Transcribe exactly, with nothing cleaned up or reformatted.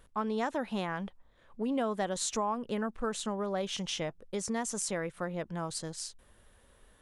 On the other hand, we know that a strong interpersonal relationship is necessary for hypnosis.